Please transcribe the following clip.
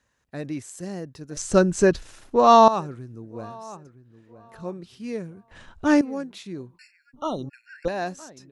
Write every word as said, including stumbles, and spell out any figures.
And he said to the sunset far in the west, "Come here, I want you. I'm best."